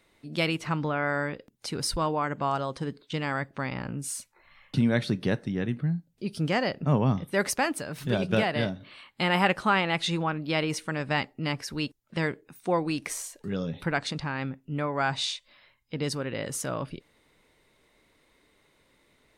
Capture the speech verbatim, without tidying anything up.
Yeti tumbler to a Swell water bottle to the generic brands. Can you actually get the Yeti brand? You can get it. Oh, wow. They're expensive, but yeah, you can that, get it. Yeah. And I had a client actually who wanted Yetis for an event next week. They're four weeks really production time, no rush. It is what it is. So if you...